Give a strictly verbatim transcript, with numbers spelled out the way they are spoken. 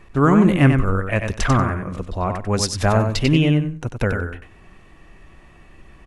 The Roman emperor at the time of the plot was Valentinian the Third.